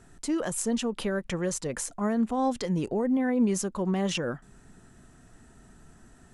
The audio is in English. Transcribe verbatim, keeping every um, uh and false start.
Two essential characteristics are involved in the ordinary musical measure.